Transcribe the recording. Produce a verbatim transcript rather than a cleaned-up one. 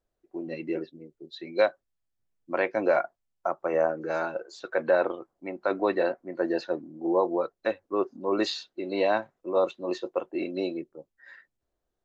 punya idealisme itu, sehingga mereka nggak apa ya nggak sekedar minta gue aja minta jasa gue buat eh lu nulis ini ya, lu harus nulis seperti ini gitu.